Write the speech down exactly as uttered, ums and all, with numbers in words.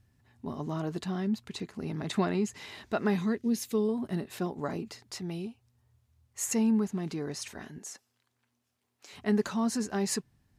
Well, a lot of the times, particularly in my twenties, but my heart was full and it felt right to me. Same with my dearest friends. And the causes I support